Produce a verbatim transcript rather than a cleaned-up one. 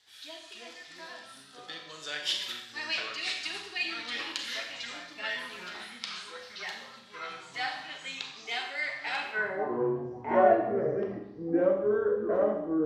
Get the other cups. The big ones I keep. Wait, wait, do it, do it the way you were doing it the second time. Yeah. Definitely never, ever. Definitely never, ever.